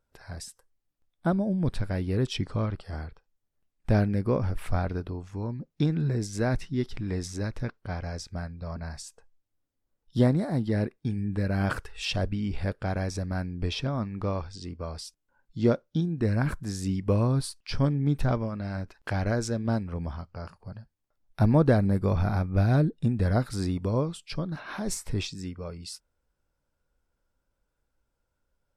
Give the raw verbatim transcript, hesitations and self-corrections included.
هست. اما اون متغیر چی کار کرد؟ در نگاه فرد دوم این لذت یک لذت غرضمندانه است. یعنی اگر این درخت شبیه غرض من بشه آنگاه زیباست، یا این درخت زیباست چون میتواند غرض من رو محقق کنه. اما در نگاه اول این درخت زیباست چون هستش زیبایی است.